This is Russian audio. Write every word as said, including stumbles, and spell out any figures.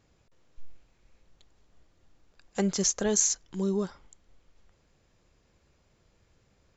антистресс мыло